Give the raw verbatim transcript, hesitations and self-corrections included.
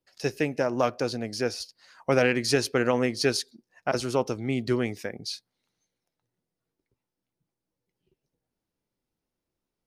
to think that luck doesn't exist, or that it exists, but it only exists as a result of me doing things.